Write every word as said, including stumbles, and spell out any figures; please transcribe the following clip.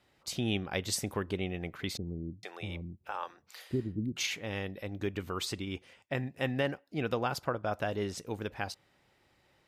team, I just think we're getting an increasingly um, um, good reach and and good diversity. And and then, you know, the last part about that is over the past